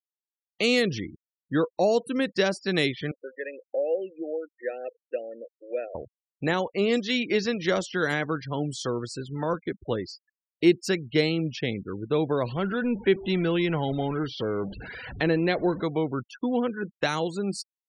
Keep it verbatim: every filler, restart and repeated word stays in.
Angie, your ultimate destination for getting all your jobs done well. Now, Angie isn't just your average home services marketplace. It's a game changer with over one hundred fifty million homeowners served and a network of over two hundred thousand